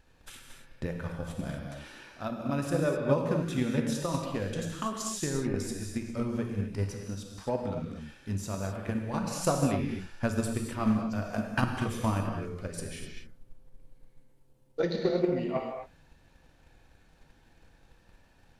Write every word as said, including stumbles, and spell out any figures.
Decker Hoffman. Um, Maricela, welcome to you. Let's start here. Just how serious is the over-indebtedness problem in South Africa, and why suddenly has this become uh, an amplified workplace issue? Thank you for having me.